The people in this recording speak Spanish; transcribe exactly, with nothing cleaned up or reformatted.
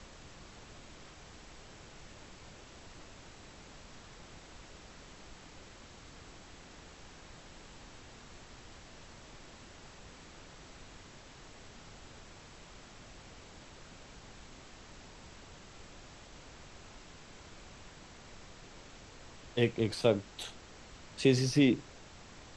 E- Exacto. Sí, sí, sí.